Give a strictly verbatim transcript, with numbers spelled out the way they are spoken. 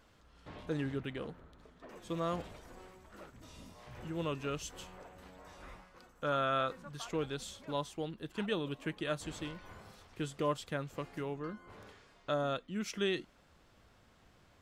then you're good to go. So now you want to just uh, destroy this last one. It can be a little bit tricky, as you see, because guards can fuck you over. Uh, usually